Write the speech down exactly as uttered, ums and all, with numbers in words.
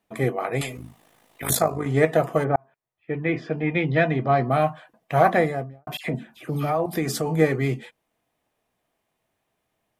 ခဲ့ပါတယ်။လူဆောင်ကိုရဲတပ်ဖွဲ့ကယနေ့စနေနေ့ညနေပိုင်းမှာဓာတ်ဒဏ်ရာများဖြင့်လူငါးဦးသေဆုံးခဲ့ပြီး